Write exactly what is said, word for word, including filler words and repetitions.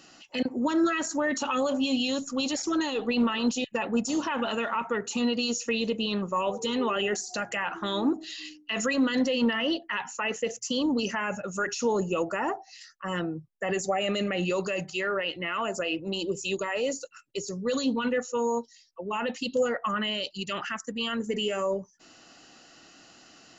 And one last word to all of you youth, we just want to remind you that we do have other opportunities for you to be involved in while you're stuck at home. Every Monday night at five fifteen, we have virtual yoga. Um, that is why I'm in my yoga gear right now as I meet with you guys. It's really wonderful. A lot of people are on it. You don't have to be on video.